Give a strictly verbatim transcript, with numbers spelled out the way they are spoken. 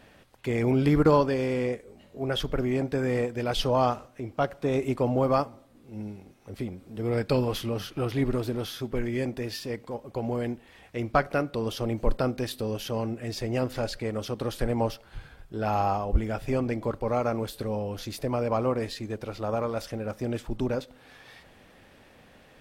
Que un libro de una superviviente de, de la Shoah impacte y conmueva, en fin, yo creo que todos los, los libros de los supervivientes eh, conmueven e impactan, todos son importantes, todos son enseñanzas que nosotros tenemos la obligación de incorporar a nuestro sistema de valores y de trasladar a las generaciones futuras.